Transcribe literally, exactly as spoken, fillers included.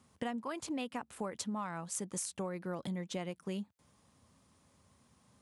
But I'm going to make up for it tomorrow, said the story girl energetically.